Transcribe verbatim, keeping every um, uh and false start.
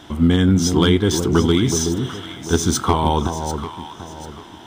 Min's latest release. This is called